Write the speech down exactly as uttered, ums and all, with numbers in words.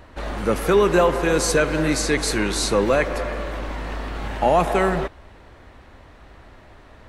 The Philadelphia seventy-sixers select Arthur